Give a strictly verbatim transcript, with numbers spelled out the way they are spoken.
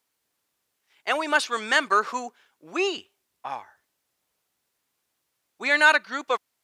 And we must remember who we are. We are not a group of